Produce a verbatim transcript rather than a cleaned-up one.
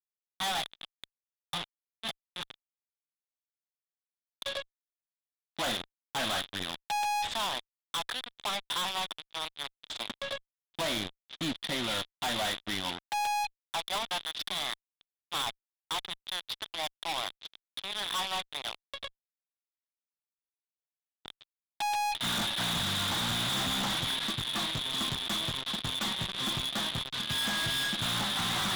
Play highlight reel. Sorry, I couldn't find highlight reel on your music. Play Steve Taylor highlight reel. I don't understand. But I can search the web for Taylor highlight reel.